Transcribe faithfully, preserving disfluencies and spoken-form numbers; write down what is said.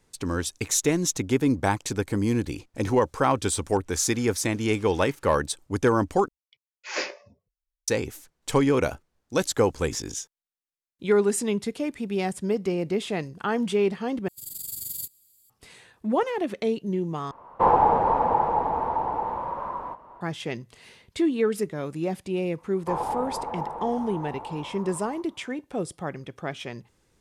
customers extends to giving back to the community and who are proud to support the City of San Diego lifeguards with their important safe. Toyota. Let's go places. You're listening to K P B S Midday Edition. I'm Jade Hindman. One out of eight new moms. Depression. Two years ago, the F D A approved the first and only medication designed to treat postpartum depression.